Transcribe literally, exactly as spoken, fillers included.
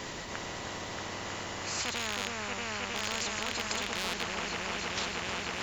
сериал у вас будет ребенок?